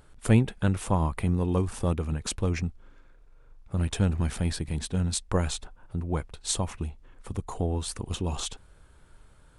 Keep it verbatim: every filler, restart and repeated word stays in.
Faint and far came the low thud of an explosion. Then I turned my face against Ernest's breast and wept softly for the cause that was lost.